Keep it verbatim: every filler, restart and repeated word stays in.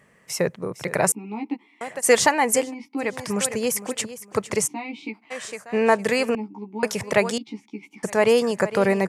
Все это было прекрасно. Но это, это совершенно отдельная история, потому что есть куча потрясающих, надрывных, глубоких, трагических стихотворений, которые